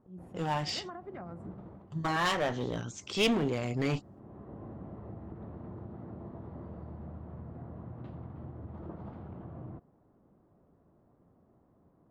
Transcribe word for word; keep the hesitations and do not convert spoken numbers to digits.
Eu acho. É maravilhosa. Maravilhosa. Que mulher, né?